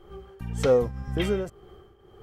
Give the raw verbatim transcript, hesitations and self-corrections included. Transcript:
So visit us.